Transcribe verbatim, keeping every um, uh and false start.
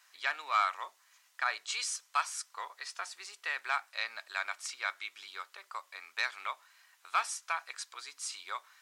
januaro kaj ĝis Pasko estas vizitebla en la Nacia Biblioteko en Berno vasta ekspozicio